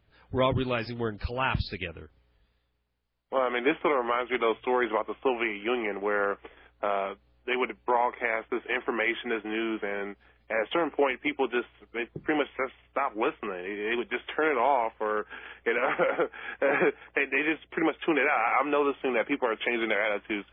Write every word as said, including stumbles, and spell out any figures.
we're all realizing we're in collapse together. Well, I mean, this sort of reminds me of those stories about the Soviet Union where uh, they would broadcast this information, this news, and at a certain point, people just they pretty much just stopped listening. They would just turn it off, or you know, they, they just pretty much tune it out. I'm noticing that people are changing their attitudes